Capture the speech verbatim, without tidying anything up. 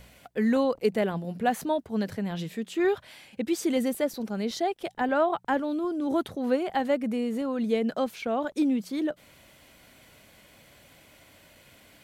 L'eau est-elle un bon placement pour notre énergie future ? Et puis si les essais sont un échec, alors allons-nous nous retrouver avec des éoliennes offshore inutiles ?